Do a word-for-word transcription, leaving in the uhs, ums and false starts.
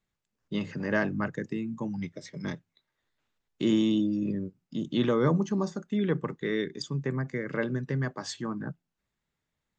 y en general, marketing comunicacional. Y, y, y lo veo mucho más factible porque es un tema que realmente me apasiona